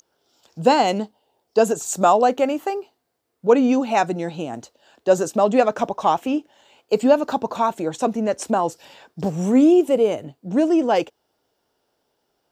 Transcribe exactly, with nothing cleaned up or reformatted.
Then, does it smell like anything? What do you have in your hand? Does it smell? Do you have a cup of coffee? If you have a cup of coffee or something that smells, breathe it in. Really like